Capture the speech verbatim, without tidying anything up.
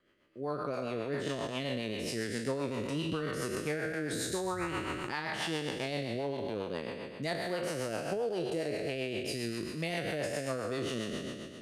work on the original animated series and go even deeper into the characters, story, action, and world building. Netflix is uh, wholly dedicated to manifesting our vision